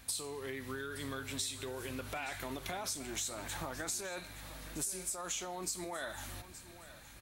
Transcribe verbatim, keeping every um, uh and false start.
Also a rear emergency door in the back on the passenger side. Like I said, the seats are showing some wear.